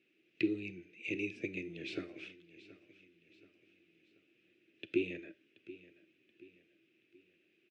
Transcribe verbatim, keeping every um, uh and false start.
doing anything in yourself to be in it.